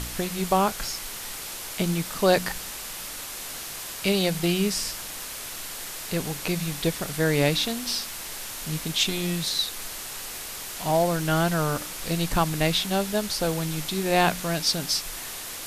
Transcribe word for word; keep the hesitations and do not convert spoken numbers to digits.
preview box and you click any of these, it will give you different variations. You can choose all or none or any combination of them. So when you do that, for instance,